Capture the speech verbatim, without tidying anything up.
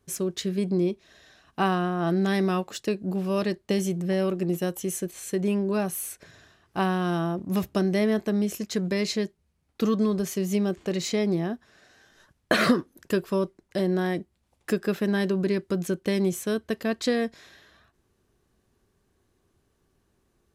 са очевидни. А, най-малко ще говорят тези две организации с, с един глас. А, в пандемията мисля, че беше трудно да се взимат решения. Какво е най- какъв е най-добрият път за тениса. Така че